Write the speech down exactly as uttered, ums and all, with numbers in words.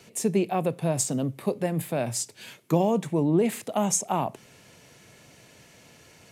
to the other person and put them first, God will lift us up.